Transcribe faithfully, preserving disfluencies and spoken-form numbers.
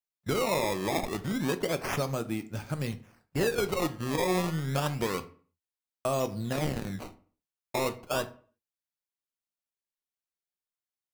There are a lot. If you look at some of the, I mean, there is a growing number of names, or uh,